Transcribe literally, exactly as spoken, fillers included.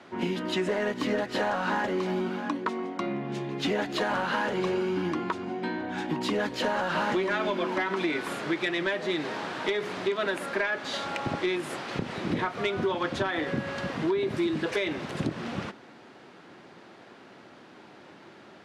icyizere kiracyahari, kiracyahari, kiracyahari. We have our families. We can imagine if even a scratch is happening to our child, we feel the pain.